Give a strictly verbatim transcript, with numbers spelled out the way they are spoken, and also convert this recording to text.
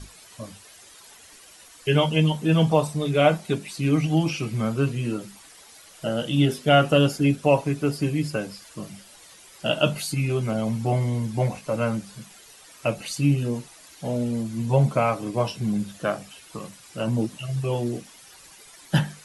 Pronto. Eu não, eu não, eu não posso negar que aprecio os luxos, não é, da vida. Ah, e esse cara estar a ser hipócrita se eu dissesse. Pronto. Ah, aprecio, não é, um bom, bom restaurante, aprecio um bom carro, eu gosto muito de carros. Pronto. É o meu, é o meu-